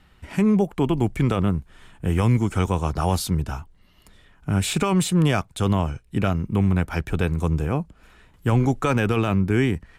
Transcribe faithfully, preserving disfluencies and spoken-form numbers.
행복도도 높인다는 연구 결과가 나왔습니다. 실험심리학 저널이란 논문에 발표된 건데요. 영국과 네덜란드의